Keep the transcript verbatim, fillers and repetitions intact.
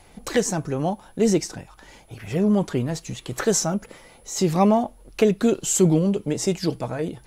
très simplement les extraire. Et puis je vais vous montrer une astuce qui est très simple, c'est vraiment quelques secondes, mais c'est toujours pareil,